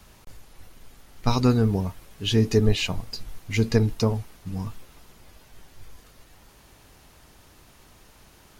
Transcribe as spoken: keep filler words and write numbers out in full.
Pardonne-moi, j'ai été méchante, je t'aime tant, moi.